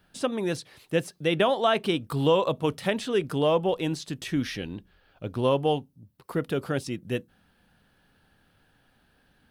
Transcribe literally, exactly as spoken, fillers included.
Something that's that's they don't like a glo- a potentially global institution, a global cryptocurrency that